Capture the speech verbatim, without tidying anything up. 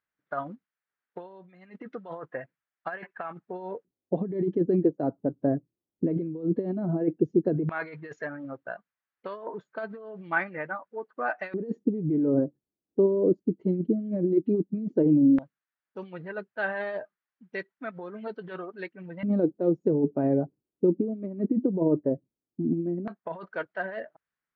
करता हूँ, वो मेहनती तो बहुत है। हर एक काम को बहुत डेडिकेशन के साथ करता है। लेकिन बोलते हैं ना हर एक किसी का दिमाग एक जैसा नहीं होता है। तो उसका जो माइंड है ना वो थोड़ा एवरेज से भी बिलो है। तो उसकी थिंकिंग एबिलिटी उतनी सही नहीं है। तो मुझे लगता है देख मैं बोलूँगा तो ज़रूर लेकिन मुझे नहीं लगता उससे हो पाएगा। क्योंकि वो मेहनती तो बहुत है। मेहनत बहुत करता है।